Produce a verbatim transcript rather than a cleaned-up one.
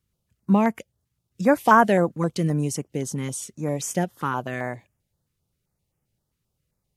Mark, your father worked in the music business. Your stepfather...